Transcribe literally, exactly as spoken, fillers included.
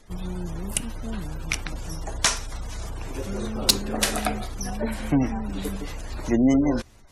Ganyan yun.